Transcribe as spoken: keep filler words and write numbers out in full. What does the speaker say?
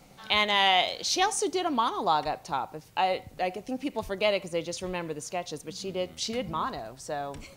And uh, she also did a monologue up top. If I, I think people forget it because they just remember the sketches, but she did, she did mono, so.